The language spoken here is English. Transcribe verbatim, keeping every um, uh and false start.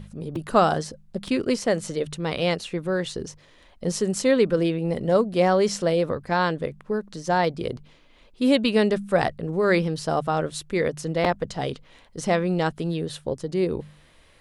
me because, acutely sensitive to my aunt's reverses, and sincerely believing that no galley slave or convict worked as I did, he had begun to fret and worry himself out of spirits and appetite as having nothing useful to do.